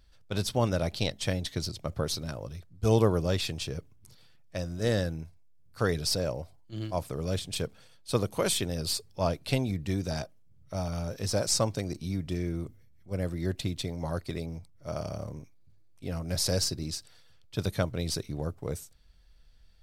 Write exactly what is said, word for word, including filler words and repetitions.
but it's one that I can't change because it's my personality. Build a relationship and then create a sale mm-hmm. off the relationship. So the question is, like, can you do that? Uh, is that something that you do whenever you're teaching marketing, um, you know, necessities to the companies that you work with?